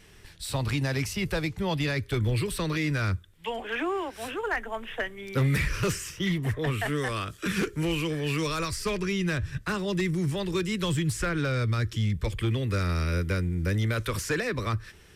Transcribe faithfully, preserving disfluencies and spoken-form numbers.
Sandrine Alexis est avec nous en direct. Bonjour Sandrine. Bonjour, bonjour la grande famille. Merci, bonjour. bonjour, bonjour. Alors Sandrine, un rendez-vous vendredi dans une salle bah, qui porte le nom d'un, d'un animateur célèbre.